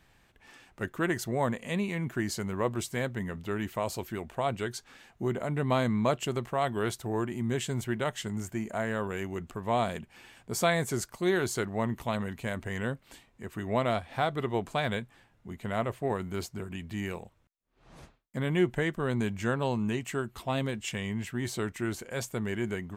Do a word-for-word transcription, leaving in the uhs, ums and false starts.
But critics warn any increase in the rubber stamping of dirty fossil fuel projects would undermine much of the progress toward emissions reductions the I R A would provide. The science is clear, said one climate campaigner. If we want a habitable planet, we cannot afford this dirty deal. In a new paper in the journal Nature Climate Change, researchers estimated that